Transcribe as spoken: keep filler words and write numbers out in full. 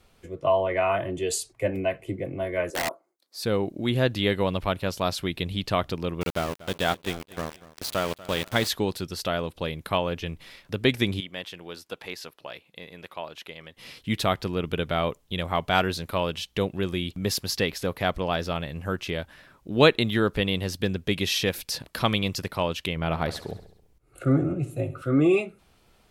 with all I got and just getting that, keep getting that guys out. So we had Diego on the podcast last week, and he talked a little bit about adapting from the style of play in high school to the style of play in college. And the big thing he mentioned was the pace of play in, in the college game. And you talked a little bit about, you know, how batters in college don't really miss mistakes. They'll capitalize on it and hurt you. What, in your opinion, has been the biggest shift coming into the college game out of high school? For me, let me think. For me,